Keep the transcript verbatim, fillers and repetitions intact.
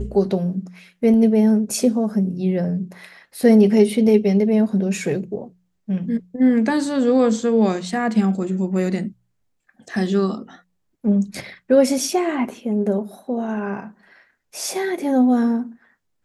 过冬，因为那边气候很宜人，所以你可以去那边，那边有很多水果。嗯嗯嗯，但是如果是我夏天回去，会不会有点太热了？嗯，如果是夏天的话，夏天的话。